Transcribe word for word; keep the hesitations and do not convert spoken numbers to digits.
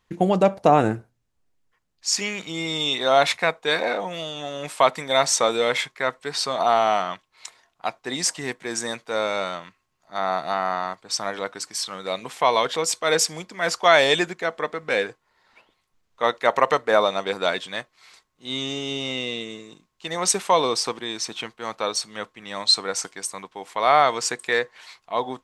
como adaptar, né? Sim, e eu acho que até um, um fato engraçado, eu acho que a pessoa, a atriz que representa a, a personagem lá que eu esqueci o nome dela no Fallout, ela se parece muito mais com a Ellie do que a própria Bella. Com a, que a própria Bella, na verdade, né? E que nem você falou sobre, você tinha me perguntado sobre minha opinião sobre essa questão do povo falar, ah, você quer algo